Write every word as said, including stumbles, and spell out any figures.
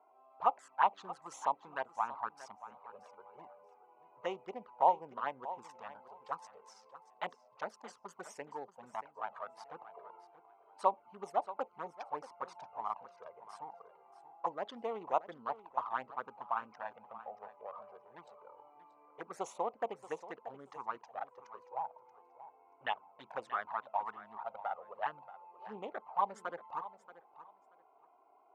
Puck's actions was something that Reinhardt simply couldn't forgive. They didn't fall in line with his standards of justice, and justice was the single thing that Reinhardt stood for. So he was left with no choice but to pull out his dragon sword, a legendary weapon left behind by the Divine Dragon from over four hundred years ago. It was a sword that existed only to right Rak'Tai's wrong. Now, because Reinhardt already knew how the battle would end, he made a promise that if Puck